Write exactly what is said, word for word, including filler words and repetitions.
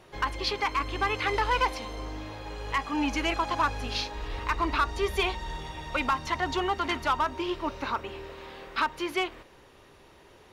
আজকে সেটা একেবারে ঠান্ডা হয়ে গেছে? এখন নিজেদের কথা ভাবছিস, এখন ভাবছিস যে ওই বাচ্চাটার জন্য তোদের জবাবদিহি করতে হবে, ভাবছিস যে